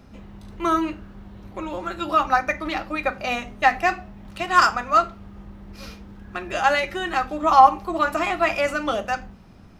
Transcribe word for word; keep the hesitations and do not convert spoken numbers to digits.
มึงกูรู้ว่ามันคือความรักแต่กูอยากคุยกับเออยากแค่แค่ถามมันว่ามันเกิดอะไรขึ้นอะกูพร้อมกูพร้อมจะให้อภัยเอเสมอแต่